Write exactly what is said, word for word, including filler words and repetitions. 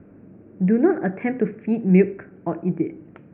do not attempt to feed milk or eat it